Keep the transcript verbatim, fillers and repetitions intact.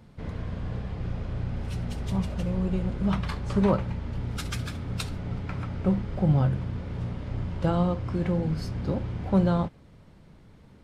あ、これを入れる。うわ、すごい。ろっこもある。ダークロースト、粉